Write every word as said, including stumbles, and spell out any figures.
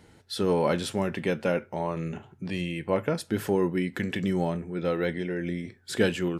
So I just wanted to get that on the podcast before we continue on with our regularly scheduled